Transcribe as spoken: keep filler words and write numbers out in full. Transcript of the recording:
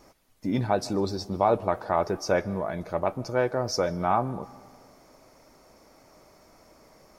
Die inhaltslosesten Wahlplakate zeigen nur einen Krawattenträger, seinen Namen